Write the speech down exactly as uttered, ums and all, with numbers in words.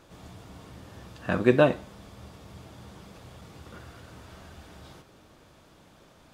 Have a good night.